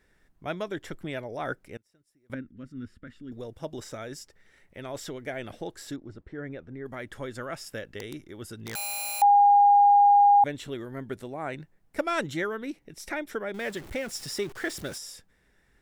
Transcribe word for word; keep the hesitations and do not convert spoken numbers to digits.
My mother took me on a lark, and since the event wasn't especially well publicized, and also a guy in a Hulk suit was appearing at the nearby Toys R Us that day, it was a near... Eventually remembered the line, "Come on, Jeremy, it's time for my magic pants to save Christmas."